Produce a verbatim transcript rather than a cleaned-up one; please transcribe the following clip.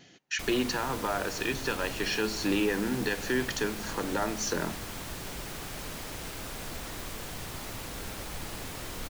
Später war es österreichisches Lehen der Vögte von Landser.